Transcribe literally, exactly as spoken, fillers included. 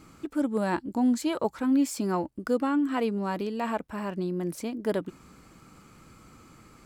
बे फोरबोआ गंसे अख्रांनि सिङाव गोबां हारिमुआरि लाहार फाहारनि मोनसे गोरोबलायनाय।